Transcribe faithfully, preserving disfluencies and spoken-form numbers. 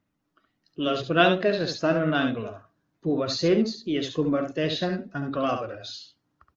Les branques estan en angle, pubescents i es converteixen en glabres.